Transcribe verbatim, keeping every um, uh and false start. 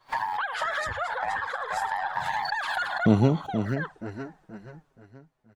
Hı hı, hı hı, hı hı, hı hı, hı hı.